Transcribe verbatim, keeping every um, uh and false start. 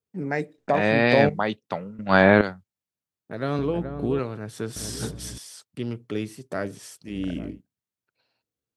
Mike É, Tom. Maiton, era. Era uma loucura, mano, essas, essas gameplays e tais de